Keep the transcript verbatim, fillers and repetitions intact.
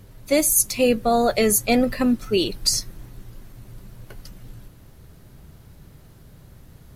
This table is incomplete.